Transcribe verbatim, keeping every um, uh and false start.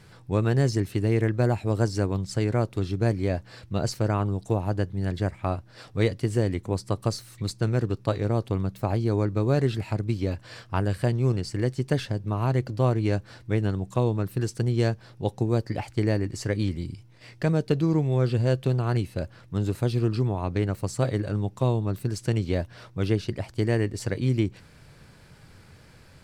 ومنازل في دير البلح وغزة ونصيرات وجباليا، ما أسفر عن وقوع عدد من الجرحى. ويأتي ذلك وسط قصف مستمر بالطائرات والمدفعية والبوارج الحربية على خان يونس التي تشهد معارك ضارية بين المقاومة الفلسطينية وقوات الاحتلال الإسرائيلي. كما تدور مواجهات عنيفة منذ فجر الجمعة بين فصائل المقاومة الفلسطينية وجيش الاحتلال الإسرائيلي